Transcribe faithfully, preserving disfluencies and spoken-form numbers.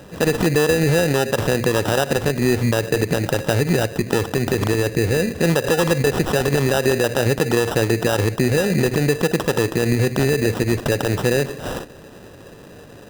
Sir इसकी dosing है नौ percent अठारह परसेंट ये इस बात पर डिपेंड करता है कि आपकी टेस्टिंग किस जगह पे है। इन बच्चों को जब बेसिक सैलरी में मिला दिया जाता है तो बेस सैलरी तैयार होती है, लेकिन जैसे कुछ कटौतियाँ भी होती है, जैसे कि सेकंड से